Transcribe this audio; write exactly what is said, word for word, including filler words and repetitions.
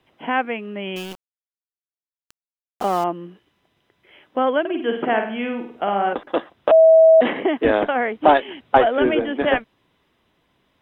having the, um, well, let me just have you, uh, yeah. sorry, Hi. Hi, let Susan. me just have